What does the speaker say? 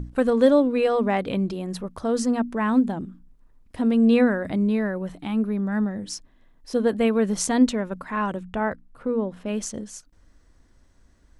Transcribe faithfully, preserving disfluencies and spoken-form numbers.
for the little real red Indians were closing up round them, coming nearer and nearer with angry murmurs, so that they were the center of a crowd of dark, cruel faces.